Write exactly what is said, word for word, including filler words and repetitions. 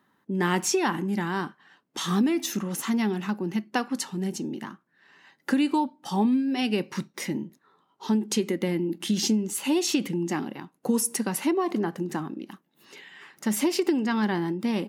낮이 아니라 밤에 주로 사냥을 하곤 했다고 전해집니다. 그리고 범에게 붙은 헌티드된 귀신 셋이 등장을 해요. 고스트가 세 마리나 등장합니다. 자, 셋이 등장을 하는데